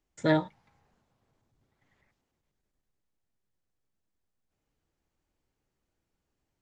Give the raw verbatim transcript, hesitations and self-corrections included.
있어요.